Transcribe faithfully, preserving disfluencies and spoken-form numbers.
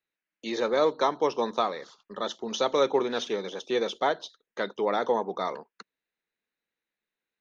Isabel Campos González, responsable de Coordinació de Gestió i Despatx, que actuarà com a vocal.